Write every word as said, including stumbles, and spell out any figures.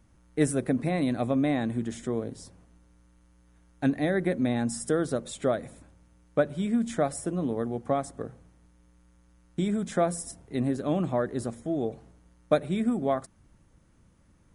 is the companion of a man who destroys. An arrogant man stirs up strife, but he who trusts in the Lord will prosper. He who trusts in his own heart is a fool, but he who walks